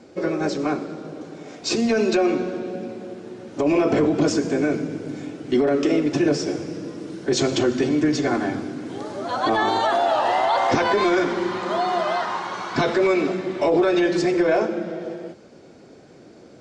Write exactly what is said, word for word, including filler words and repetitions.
하지만 십 년 전 너무나 배고팠을 때는 이거랑 게임이 틀렸어요. 그래서 전 절대 힘들지가 않아요. 어, 가끔은 가끔은 억울한 일도 생겨야